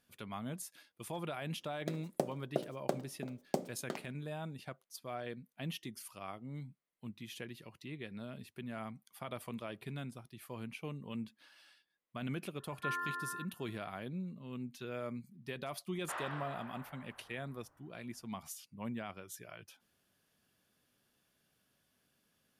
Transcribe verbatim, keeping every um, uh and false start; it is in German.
Mangels. Bevor wir da einsteigen, wollen wir dich aber auch ein bisschen besser kennenlernen. Ich habe zwei Einstiegsfragen und die stelle ich auch dir gerne. Ich bin ja Vater von drei Kindern, sagte ich vorhin schon, und meine mittlere Tochter spricht das Intro hier ein und ähm, der darfst du jetzt gerne mal am Anfang erklären, was du eigentlich so machst. Neun Jahre ist sie alt.